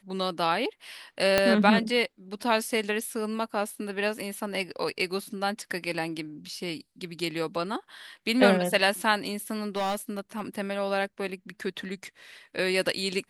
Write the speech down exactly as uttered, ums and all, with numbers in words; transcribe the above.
buna dair. Hı Ee, hı. Bence bu tarz şeylere sığınmak aslında biraz insan eg- o egosundan çıka gelen gibi bir şey gibi geliyor bana. Bilmiyorum, Evet. mesela sen insanın doğasında tam temel olarak böyle bir kötülük e, ya da iyilik